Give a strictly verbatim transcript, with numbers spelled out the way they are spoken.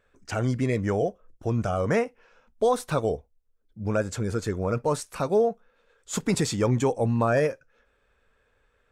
장희빈의 묘 본 다음에 버스 타고 문화재청에서 제공하는 버스 타고 숙빈채 씨 영조 엄마의